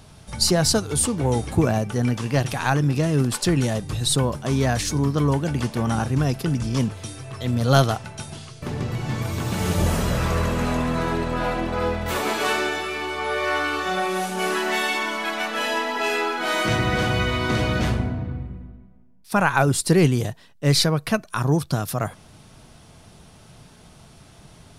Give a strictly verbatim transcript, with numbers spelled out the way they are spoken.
siyaasad cusub oo ku aadan gargaarka caalamiga ee Australia ay bixiso ayaa shuruudo looga dhigi doona arrimo ay ka mid yihiin cimilada. faraca Australia ee shabakad caruurta farax